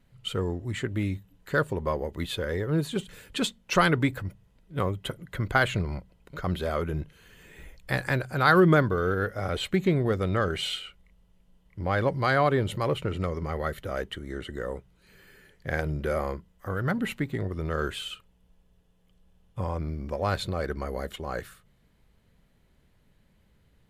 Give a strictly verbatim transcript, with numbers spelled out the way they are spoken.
So we should be careful about what we say. I mean, it's just just trying to be, com- you know, t- compassion comes out. And and, and, and I remember uh, speaking with a nurse. My my audience, my listeners know that my wife died two years ago. And uh, I remember speaking with a nurse on the last night of my wife's life.